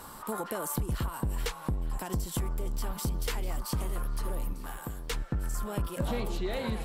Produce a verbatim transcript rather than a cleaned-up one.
보고 배워 sweetheart 가르쳐줄 때 정신 차려 제대로 들어 임마. Gente, é isso.